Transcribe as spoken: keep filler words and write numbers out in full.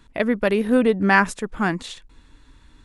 Everybody hooted Master Punch.